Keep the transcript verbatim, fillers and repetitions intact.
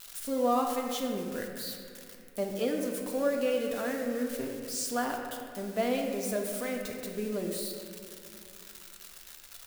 flew off in chimney bricks, and ends of corrugated iron roofing slapped and banged as though frantic to be loose.